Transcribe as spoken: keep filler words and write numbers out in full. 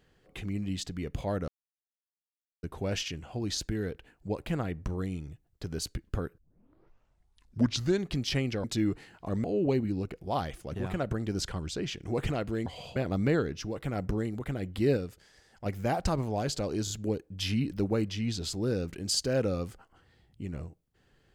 communities to be a part of. The question, Holy Spirit, what can I bring to this per which then can change our to our whole way we look at life. Like, yeah. what can I bring to this conversation? What can I bring man, my marriage? What can I bring? What can I give? Like, that type of lifestyle is what G, the way Jesus lived, instead of, you know,